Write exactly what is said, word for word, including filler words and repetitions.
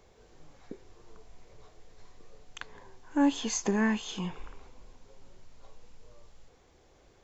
ахи страхи